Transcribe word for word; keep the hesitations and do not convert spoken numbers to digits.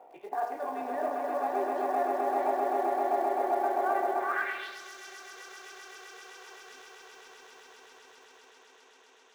Y que estás haciendo con mi dinero, mi dinero, mi dinero.